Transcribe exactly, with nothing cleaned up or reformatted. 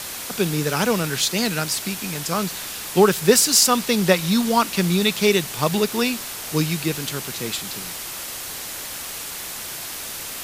up in me that I don't understand, and I'm speaking in tongues. Lord, if this is something that you want communicated publicly, will you give interpretation to me?